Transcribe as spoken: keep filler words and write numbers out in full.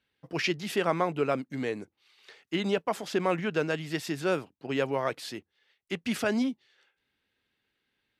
approcher différemment de l'âme humaine. Et il n'y a pas forcément lieu d'analyser ses œuvres pour y avoir accès. Épiphanie